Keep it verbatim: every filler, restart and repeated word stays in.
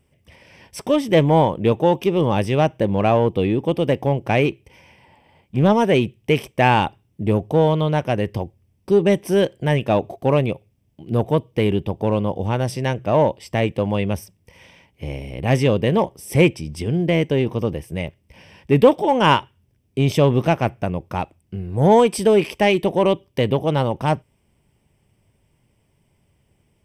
少しでも旅行気分を味わってもらおうということで、今回、今まで行ってきた旅行の中で特別何かを心に残っているところのお話なんかをしたいと思います。えー、ラジオでの聖地巡礼ということですね。で、どこが印象深かったのか、もう一度行きたいところってどこなのか